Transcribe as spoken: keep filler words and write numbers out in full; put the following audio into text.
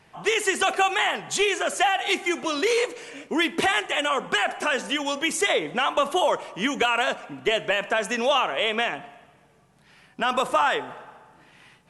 This is a command. Jesus said, if you believe, repent, and are baptized, you will be saved. Number four, you gotta get baptized in water. Amen. Number five,